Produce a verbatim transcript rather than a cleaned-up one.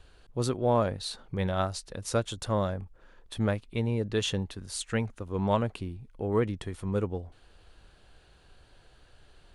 Was it wise, men asked, at such a time, to make any addition to the strength of a monarchy already too formidable?